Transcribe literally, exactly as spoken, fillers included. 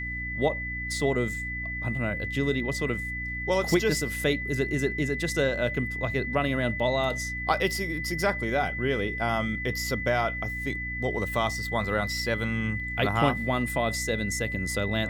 what sort of, I don't know, agility, what sort of well, it's quickness just, of feet? Is it is it is it just a, a like a running around bollards? Uh, it's it's exactly that, really. Um, it's about, I think, what were the fastest ones? Around seven and a half? eight point one five seven seconds. So Lance